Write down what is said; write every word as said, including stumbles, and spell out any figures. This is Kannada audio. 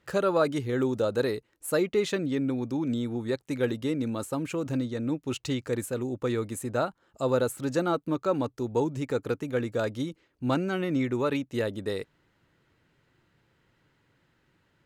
ನಿಖರವಾಗಿ ಹೇಳುವುದಾದರೆ, ಸೈಟೇಶನ್ ಎನ್ನುವುದು ನೀವು ವ್ಯಕ್ತಿಗಳಿಗೆ ನಿಮ್ಮ ಸಂಶೋಧನೆಯನ್ನು ಪುಷ್ಟೀಕರಿಸಲು ಉಪಯೋಗಿಸಿದ ಅವರ ಸೃಜನಾತ್ಮಕ ಮತ್ತು ಬೌದ್ಧಿಕ ಕೃತಿಗಳಿಗಾಗಿ ಮನ್ನಣೆ ನೀಡುವ ರೀತಿಯಾಗಿದೆ.